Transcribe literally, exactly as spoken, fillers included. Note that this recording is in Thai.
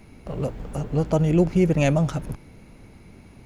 แล้วแล้วตอนนี้ลูกพี่เป็นไงบ้างครับ